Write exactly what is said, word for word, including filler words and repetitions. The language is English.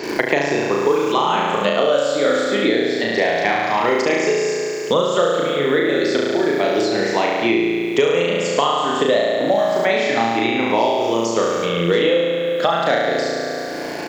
Broadcasting and recording live from the L S C R studios in downtown Conroe, Texas. Lone Star Community Radio is supported by listeners like you. Donate and sponsor today. For more information on getting involved with Lone Star Community Radio, contact us